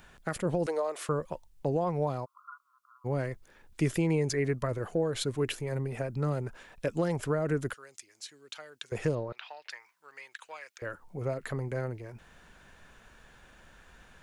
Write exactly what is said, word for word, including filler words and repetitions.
After holding on for a long while, away, the Athenians, aided by their horse, of which the enemy had none, at length routed the Corinthians, who retired to the hill, and halting, remained quiet there, without coming down again.